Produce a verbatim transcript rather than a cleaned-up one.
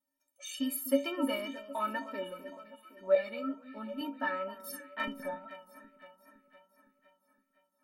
She's sitting there on a pillow, wearing only pants and bra.